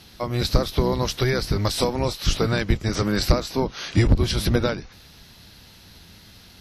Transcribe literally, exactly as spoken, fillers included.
Ministarstvo je ono što jeste, masovnost, što je najbitnije za ministarstvo i u budućnosti medalje.